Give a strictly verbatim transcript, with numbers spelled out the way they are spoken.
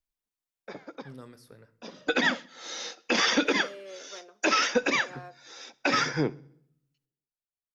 No me suena. Eh, bueno, para